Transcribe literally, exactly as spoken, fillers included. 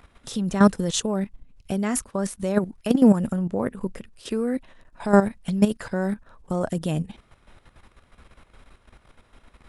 came down to the shore and asked was there anyone on board who could cure her and make her well again.